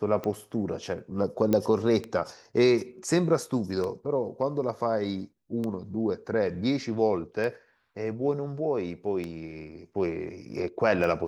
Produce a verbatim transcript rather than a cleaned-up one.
la postura, cioè la- quella corretta. E sembra stupido, però quando la fai uno, due, tre, dieci volte, e vuoi non vuoi, poi, poi è quella la